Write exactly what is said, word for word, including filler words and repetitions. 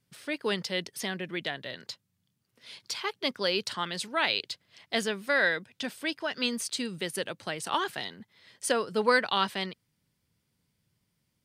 frequented sounded redundant. Technically, Tom is right. As a verb, to frequent means to visit a place often. So the word often